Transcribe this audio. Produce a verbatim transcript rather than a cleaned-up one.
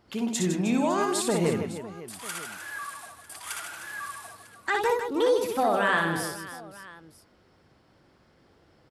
Making two new arms for him. I don't need four arms.